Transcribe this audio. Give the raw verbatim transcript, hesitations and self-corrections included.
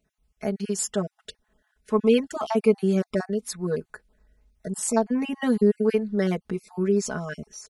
and he stopped, for mental agony had done its work, and suddenly Nahoon went mad before his eyes.